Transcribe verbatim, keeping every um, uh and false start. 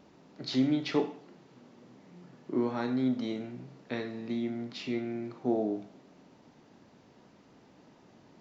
Jimmy Chok Rohani Din and Lim Cheng Hoe